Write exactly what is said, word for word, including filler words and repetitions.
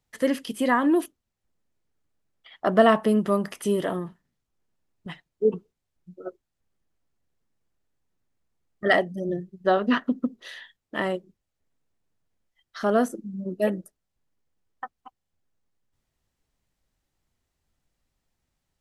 اختلف كتير عنه. بلعب بينج بونج كتير، اه. محبوب. على قدنا بالظبط. اي. خلاص بجد.